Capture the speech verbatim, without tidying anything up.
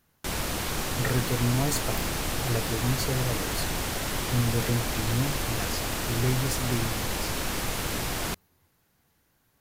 Retornó a España, a la provincia de Valencia, donde reimprimió las "Leyes de Indias".